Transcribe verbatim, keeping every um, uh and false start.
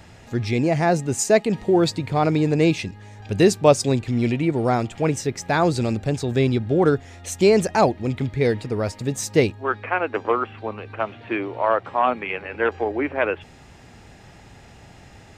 Virginia has the second poorest economy in the nation, but this bustling community of around twenty-six thousand on the Pennsylvania border stands out when compared to the rest of its state. We're kind of diverse when it comes to our economy, and, and therefore we've had a